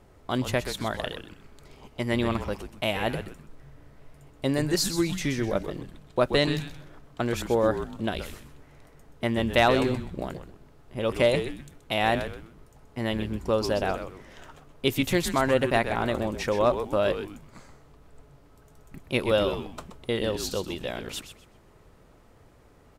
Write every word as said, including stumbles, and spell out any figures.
uncheck Smart Edit. And then you want to click Add. And then this is where you choose your weapon. Weapon underscore knife. And then value one. Hit OK, add, and then you can close that out. If you turn Smart Edit back on, it won't show up, but it will. It'll still be there under